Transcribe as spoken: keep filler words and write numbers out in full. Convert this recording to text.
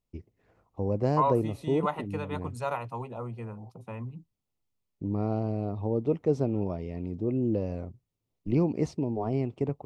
هو ده اه، في في ديناصور واحد كده بياكل ولا؟ زرع طويل قوي كده، انت فاهمني؟ ما هو دول كذا نوع يعني، دول ليهم اسم معين كده